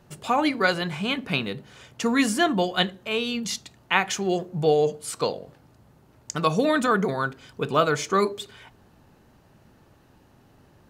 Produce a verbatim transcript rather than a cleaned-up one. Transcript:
poly resin hand painted to resemble an aged actual bull skull. And the horns are adorned with leather stropes